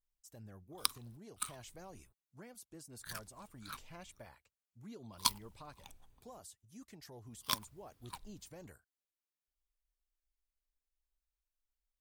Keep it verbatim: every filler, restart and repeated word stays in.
than their worth in real cash value. Ramps business cards offer you cash back, real money in your pocket. Plus, you control who spends what with each vendor.